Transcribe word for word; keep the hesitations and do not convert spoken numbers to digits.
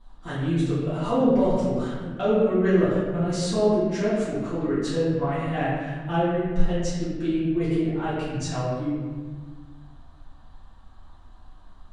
I used up the whole bottle, and oh Marilla, when I saw the dreadful colour it turned my hair, I repented of being wicked, I can tell you.